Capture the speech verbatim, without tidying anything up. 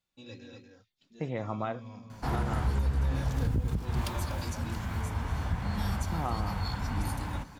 नहीं लगेगा। ठीक है जैसे कि हमारे। हाँ हाँ। वो रहता है पेट्रोल वाला गाड़ी खरीदनी है, हाँ